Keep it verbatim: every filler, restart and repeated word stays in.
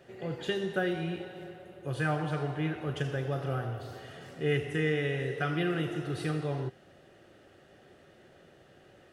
ochenta y, o sea, vamos a cumplir ochenta y cuatro años. Este, también una institución con